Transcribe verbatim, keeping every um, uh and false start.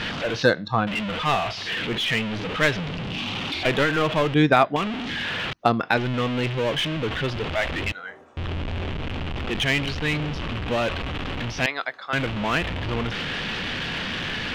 at a certain time in the past, which changes the present. I don't know if I'll do that one um, as a non-lethal option because of the fact that, you know, it changes things, but in saying it, I kind of might, because I want to